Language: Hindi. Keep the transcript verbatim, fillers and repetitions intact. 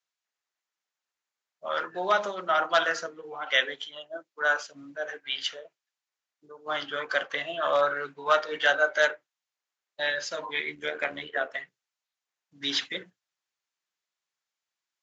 और गोवा तो नॉर्मल है, सब लोग वहाँ गए हुए किए हैं, पूरा समुंदर है, बीच है, लोग वहाँ एंजॉय करते हैं। और गोवा तो ज़्यादातर सब एंजॉय करने ही जाते हैं बीच पे।